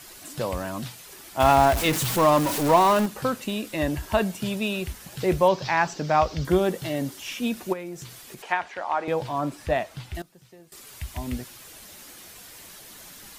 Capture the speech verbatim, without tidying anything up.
still around. Uh, it's from Ron Purty and H U D T V. They both asked about good and cheap ways to capture audio on set. Emphasis on the